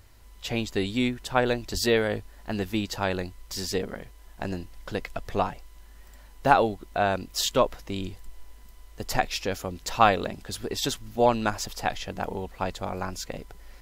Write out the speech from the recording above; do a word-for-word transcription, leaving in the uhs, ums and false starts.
change the U tiling to zero and the V tiling to zero, and then click apply. That will um, stop the the texture from tiling, because it's just one massive texture that will apply to our landscape.